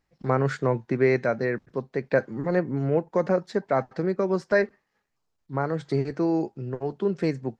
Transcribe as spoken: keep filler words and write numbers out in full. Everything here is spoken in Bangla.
মানুষ নখ দিবে, তাদের প্রত্যেকটা মানে মোট কথা হচ্ছে প্রাথমিক অবস্থায় মানুষ যেহেতু নতুন ফেসবুক